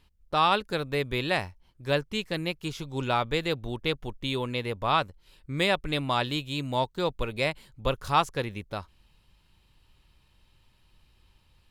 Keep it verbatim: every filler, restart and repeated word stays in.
ताल करदे बेल्लै गलती कन्नै किश गुलाबै दे बूह्‌टे पुट्टी ओड़ने दे बाद में अपने माली गी मौके उप्पर गै बर्खास्त करी दित्ता।